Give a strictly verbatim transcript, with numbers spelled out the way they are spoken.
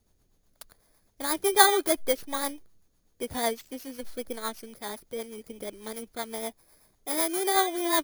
And I think I will get this one, because this is a freaking awesome test bin. You can get money from it. And, you know, we have